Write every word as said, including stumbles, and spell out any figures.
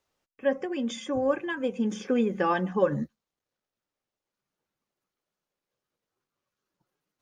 Rydw i'n siŵr na fydd hi'n llwyddo yn hwn.